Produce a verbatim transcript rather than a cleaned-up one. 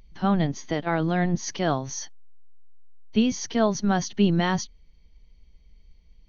components that are learned skills. These skills must be mastered